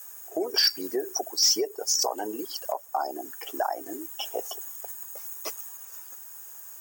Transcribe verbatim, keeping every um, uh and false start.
Hohe Spiegel fokussiert das Sonnenlicht auf einen kleinen Kessel.